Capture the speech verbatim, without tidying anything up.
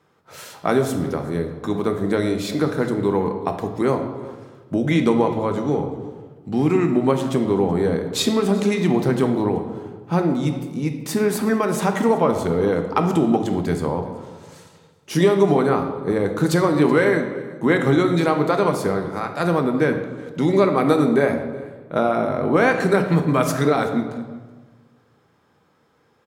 아니었습니다. 예, 그보다 굉장히 심각할 정도로 아팠고요. 목이 너무 아파가지고 물을 못 마실 정도로, 예, 침을 삼키지 못할 정도로 한 이, 이틀, 삼 일 만에 사 킬로그램가 빠졌어요. 예, 아무도 못 먹지 못해서. 중요한 건 뭐냐? 예, 그 제가 이제 왜, 왜 걸렸는지를 한번 따져봤어요. 아, 따져봤는데 누군가를 만났는데 아, 왜 그날만 마스크를 안